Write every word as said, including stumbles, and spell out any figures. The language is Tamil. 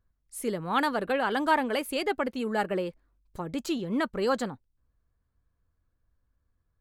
சில மாணவர்கள் அலங்காரங்களை சேதப்படுத்தியுள்ளார்களே, படிச்சு என்ன பிரயோஜனம்?